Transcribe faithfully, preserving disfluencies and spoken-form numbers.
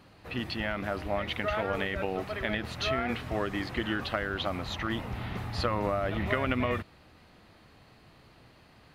P T M has launch control enabled, and it's tuned for these Goodyear tires on the street. So uh, you go into mode